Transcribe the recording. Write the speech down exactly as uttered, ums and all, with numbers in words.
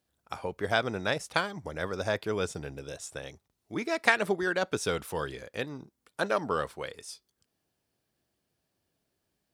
I hope you're having a nice time whenever the heck you're listening to this thing. We got kind of a weird episode for you in a number of ways.